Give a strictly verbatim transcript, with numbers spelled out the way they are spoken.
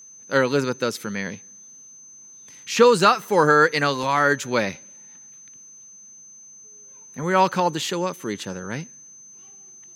or Elizabeth does for Mary. Shows up for her in a large way. And we're all called to show up for each other, right?